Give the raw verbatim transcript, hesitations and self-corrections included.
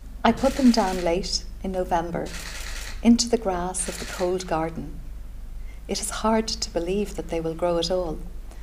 I put them down late in November, into the grass of the cold garden. It is hard to believe that they will grow at all,